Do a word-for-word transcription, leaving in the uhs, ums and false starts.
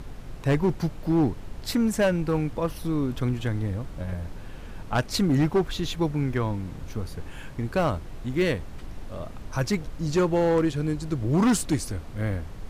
대구 북구 침산동 버스 정류장이에요. 예. 아침 일곱 시 십오 분경 주었어요. 그러니까 이게 어, 아직 잊어버리셨는지도 모를 수도 있어요. 예.